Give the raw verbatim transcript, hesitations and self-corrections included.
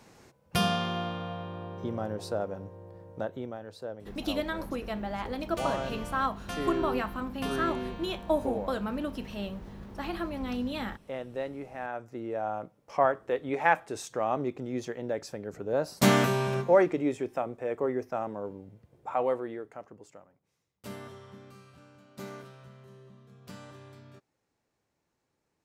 E minor seven that E minor seven เมื่อกี้ก็นั่งคุยกันไปแล้วแล้วนี่ก็เปิดเพลงเศร้าคุณบอกอยากฟังเพลงเศร้านี่โอ้โหเปิดมาไม่รู้กี่เพลงจะให้ทำยังไงเนี่ย and then you have the uh, part that you have to strum. You can use your index finger for this or you could use your thumb pick or your thumb or however you're comfortable strumming.